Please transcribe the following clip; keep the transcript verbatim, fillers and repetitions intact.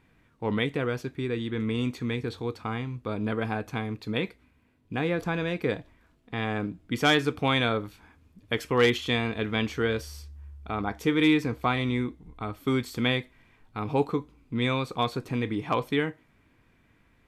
or make that recipe that you've been meaning to make this whole time but never had time to make. Now you have time to make it. And besides the point of exploration, adventurous um, activities, and finding new uh, foods to make, um, home cooked meals also tend to be healthier.